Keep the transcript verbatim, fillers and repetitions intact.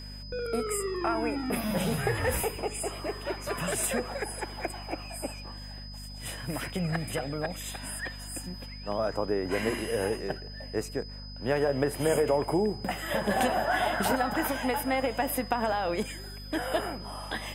X. Ah oui. C'est pas sûr. Marqué d'une pierre blanche. Non, attendez, il y a... Euh, est-ce que Myriam Mesmer est dans le coup? J'ai l'impression que Mesmer est passé par là, oui.